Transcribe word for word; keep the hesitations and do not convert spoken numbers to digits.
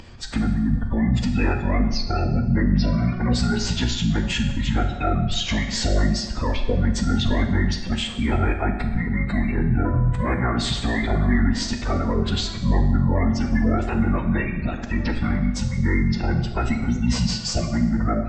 It's going to be going to the guardrails uh, with names on them, and also the suggestion mentioned that you have um, street signs corresponding to those road names, which, yeah, I, I completely agree, and um, right now it's just very unrealistic how they're just random roads everywhere, and they're not named, like, they definitely need to be named, and I think this is something that